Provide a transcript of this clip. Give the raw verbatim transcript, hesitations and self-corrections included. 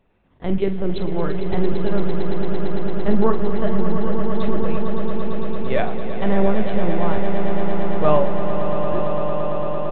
and get them to work, and instead of, and work the sentence that it's too late. Yeah. And I wanted to know why. Well,